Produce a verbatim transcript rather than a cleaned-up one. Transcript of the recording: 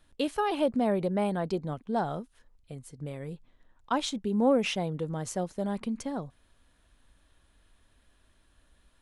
"If I had married a man I did not love," answered Mary, "I should be more ashamed of myself than I can tell."